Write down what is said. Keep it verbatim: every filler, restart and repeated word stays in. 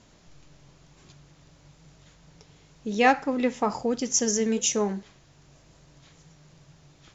яковлев охотится за мечом